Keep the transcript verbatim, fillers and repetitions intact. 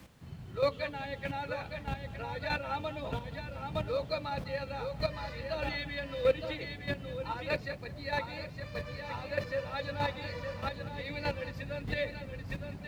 ಲೋಕನಾಯಕನಾದ ರಾಜ ರಾಮನು ರಾಜ ರಾಮ ಲೋಕಮಾತೆಯಾದ ಸೀತಾದೇವಿಯನ್ನು ವರಿಸಿ ಆದರ್ಶ ಪತಿಯಾಗಿ ಆದರ್ಶ ರಾಜನಾಗಿ ಜೀವನ ನಡೆಸಿದಂತೆ ನಡೆಸಿದಂತೆ